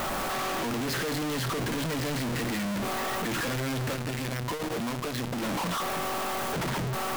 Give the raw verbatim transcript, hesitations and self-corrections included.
Ordezka ezinezko tresna izan zitekeen, euskararen estrategiarako emauka sekulako.